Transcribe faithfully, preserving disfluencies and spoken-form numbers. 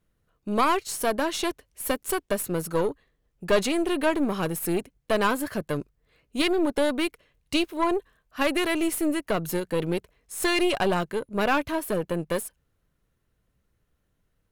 مارچ سداہ شتھ ستستھَس منٛز گوٚو گجیندر گڑھ محادٕ سۭتۍ تناضہٕ ختٕم، ییٚمہِ مُطٲبق ٹیپوہن حیدر علی سٕنٛزِ قبضہٕ کٔرمٕتۍ سٲری علاقہٕ مراٹھا سلطنتس۔